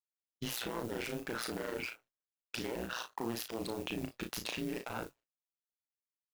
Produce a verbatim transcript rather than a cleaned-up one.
Histoire d'un jeune personnage, Claire, correspondante d'une petite fille à